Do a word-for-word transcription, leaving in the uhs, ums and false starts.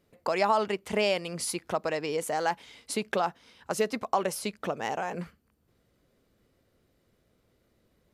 Jag har aldrig träningscykla på det viset. Eller cykla. Alltså jag typ aldrig cykla mer än